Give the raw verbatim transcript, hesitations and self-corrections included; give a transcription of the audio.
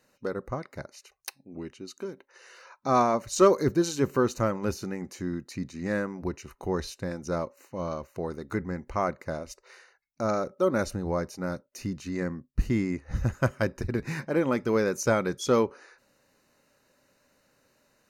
better podcast, which is good. Uh, so if this is your first time listening to T G M, which of course stands out uh, for the Goodman podcast, uh, don't ask me why it's not T G M P. I didn't. I didn't like the way that sounded. So